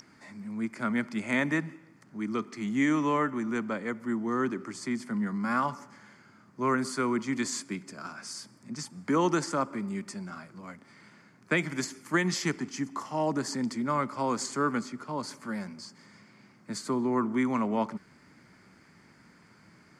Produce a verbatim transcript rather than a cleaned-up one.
And we come empty-handed. We look to you, Lord. We live by every word that proceeds from your mouth, Lord. And so would you just speak to us and just build us up in you tonight, Lord. Thank you for this friendship that you've called us into. You not only call us servants, you call us friends. And so, Lord, we want to welcome